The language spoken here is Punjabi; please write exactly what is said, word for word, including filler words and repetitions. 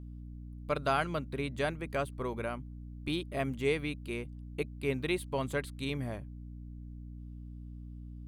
ਪ੍ਰਧਾਨ ਮੰਤਰੀ ਜਨ ਵਿਕਾਸ ਪ੍ਰੋਗਰਾਮ ਪੀ ਐੱਮ ਜੇ ਵੀ ਕੇ ਇੱਕ ਕੇਂਦਰੀ ਸਪਾਂਸਰਡ ਸਕੀਮ ਹੈ।